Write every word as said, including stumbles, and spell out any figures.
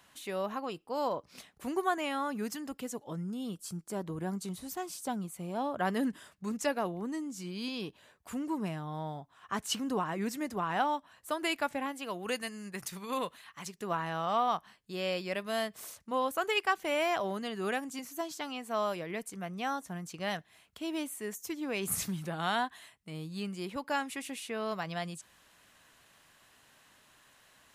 쇼 하고 있고 궁금하네요. 요즘도 계속 언니 진짜 노량진 수산시장이세요? 라는 문자가 오는지 궁금해요. 아 지금도 와요? 요즘에도 와요? 썬데이 카페를 한 지가 오래됐는데도 아직도 와요. 예 여러분 뭐 썬데이 카페 오늘 노량진 수산시장에서 열렸지만요. 저는 지금 케이비에스 스튜디오에 있습니다. 네 이은지의 효감 쇼쇼쇼 많이 많이